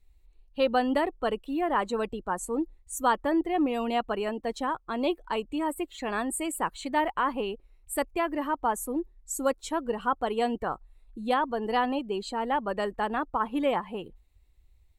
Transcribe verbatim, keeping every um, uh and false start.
हे बंदर परकीय राजवटीपासून स्वातंत्र्य मिळवण्यापर्यंतच्या अनेक ऐतिहासिक क्षणांचे साक्षीदार आहे सत्याग्रहापासून स्वच्छग्रहापर्यंत, या बंदराने देशाला बदलताना पाहिले आहे.